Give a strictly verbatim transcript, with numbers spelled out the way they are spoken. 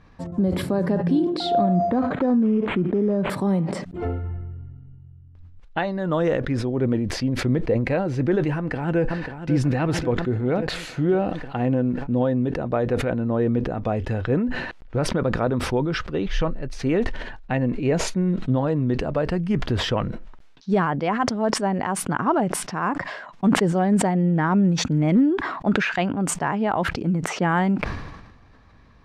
Mit Volker Pietsch und Doktor Med Sibylle Freund. Eine neue Episode Medizin für Mitdenker. Sibylle, wir haben gerade diesen Werbespot gehört für einen neuen Mitarbeiter, für eine neue Mitarbeiterin. Du hast mir aber gerade im Vorgespräch schon erzählt, einen ersten neuen Mitarbeiter gibt es schon. Ja, der hatte heute seinen ersten Arbeitstag und wir sollen seinen Namen nicht nennen und beschränken uns daher auf die Initialen